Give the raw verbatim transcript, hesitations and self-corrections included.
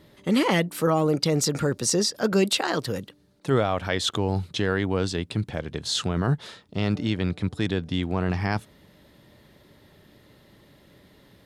and had, for all intents and purposes, a good childhood. Throughout high school, Jerry was a competitive swimmer and even completed the one and a half